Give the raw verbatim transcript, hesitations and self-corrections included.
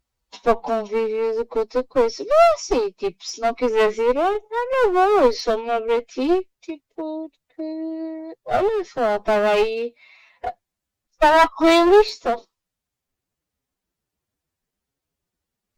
para convívio do que outra coisa. Mas assim, tipo, se não quiseres ir, olha, não vou, eu só me lembro a ti, tipo, que, olha, sei lá, estava aí, estava a correr a lista.